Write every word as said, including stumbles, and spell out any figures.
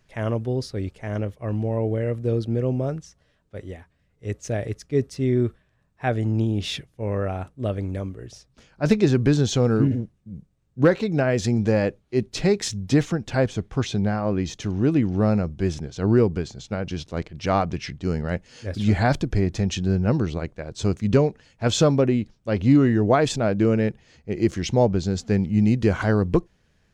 accountable, so you kind of are more aware of those middle months. But yeah, it's uh, it's good to have a niche for uh, loving numbers. I think as a business owner, mm. recognizing that it takes different types of personalities to really run a business, a real business, not just like a job that you're doing, right? That's you right. have to pay attention to the numbers like that. So if you don't have somebody like you or your wife's not doing it, if you're a small business, then you need to hire a book.